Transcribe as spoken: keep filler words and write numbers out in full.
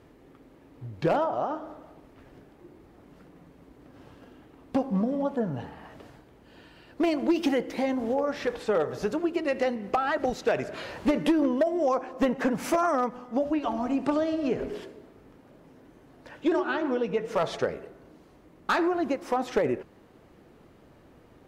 Duh. But more than that. Man, we can attend worship services and we can attend Bible studies that do more than confirm what we already believe. You know, I really get frustrated. I really get frustrated